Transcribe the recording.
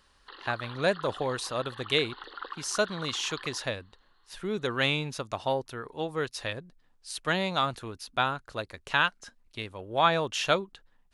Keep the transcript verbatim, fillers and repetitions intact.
Having led the horse out of the gate, he suddenly shook his head, threw the reins of the halter over its head, sprang onto its back like a cat, gave a wild shout,